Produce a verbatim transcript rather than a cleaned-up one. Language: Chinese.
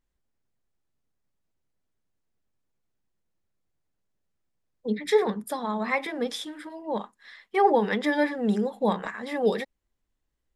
你是这种灶啊，我还真没听说过，因为我们这个是明火嘛，就是我这。